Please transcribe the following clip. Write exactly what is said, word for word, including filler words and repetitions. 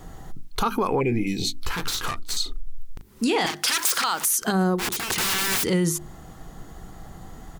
Talk about one of these tax cuts. Yeah, tax cuts, uh, which is